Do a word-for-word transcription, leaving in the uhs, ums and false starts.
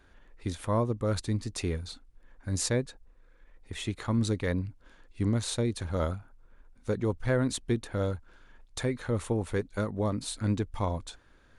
His father burst into tears and said, "If she comes again, you must say to her that your parents bid her take her forfeit at once and depart."